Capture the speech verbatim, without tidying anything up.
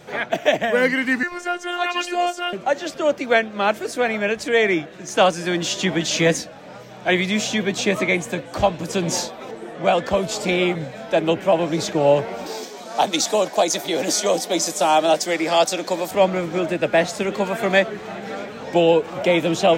We're going to do... I just, thought, I just thought he went mad for twenty minutes, really. And started doing stupid shit. And if you do stupid shit against a competent, well-coached team, then they'll probably score. And he scored quite a few in a short space of time, and that's really hard to recover from. Liverpool did their best to recover from it, but gave themselves